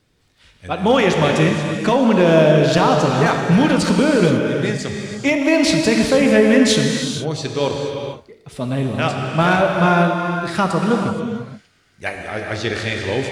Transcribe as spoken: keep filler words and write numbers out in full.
Maar het mooie is, Martin, komende zaterdag ja. moet het gebeuren. In Winsum. In Winsum, tegen V V Winsum. Het mooiste dorp. Van Nederland. Ja. Maar, maar gaat dat lukken? Ja, als je er geen geloof